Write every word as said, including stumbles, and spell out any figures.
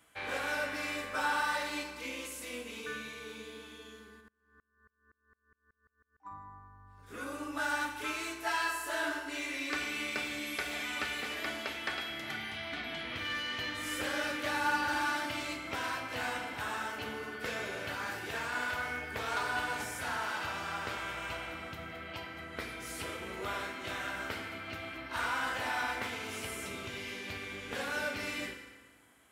Lebih baik di sini. Rumah kita sendiri. Segala nikmat dan anugerah yang kuasa, semuanya ada di sini. Lebih